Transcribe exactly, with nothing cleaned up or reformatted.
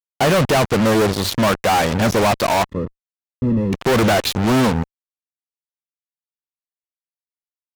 I don't doubt that Mariota's a smart guy and has a lot to offer in a quarterback's room.